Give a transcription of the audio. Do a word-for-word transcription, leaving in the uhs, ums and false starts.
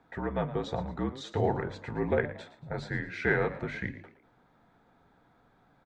to remember some good stories to relate as he sheared the sheep.